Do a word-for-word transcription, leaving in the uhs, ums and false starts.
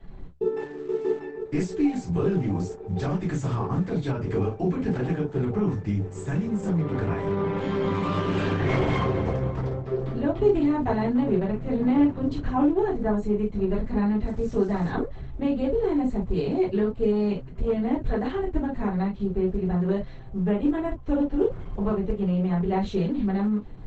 S B S World News ජාතික සහ අන්තර්ජාතිකව ඔබට වැදගත් වන ප්‍රවෘත්ති සැනින් සමීප කරයි. ලෝකෙ දිහා බලන්න විවර කරන පුංචි කවුළුව අද දවසේදීත් විවර කරන්නට අපි සූදානම්. මේ ගෙවිලා යන සතියේ ලෝකයේ තියෙන ප්‍රධානතම කාරණා කීපය පිළිබඳව වැඩිමනක් තොරතුරු ඔබ වෙත ගෙනීමේ අභිලාෂයෙන් එහෙමනම්